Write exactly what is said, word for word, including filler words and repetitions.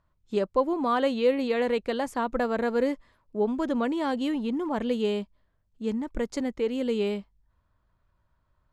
எப்பவும் மாலை ஏழு ஏழரைக்கெல்லாம் சாப்பிட வர்றவரு ஒன்பது மணி ஆகியும் இன்னும் வரலையே, என்ன பிரச்சனை தெரியலையே.